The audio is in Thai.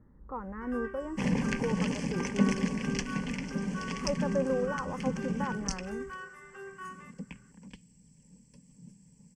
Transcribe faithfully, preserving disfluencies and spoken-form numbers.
ก่อนหน้านี้ก็ยังเห็นเขากลัวปกติดีใครจะไปรู้ล่ะว่าเขาคิดแบบนั้น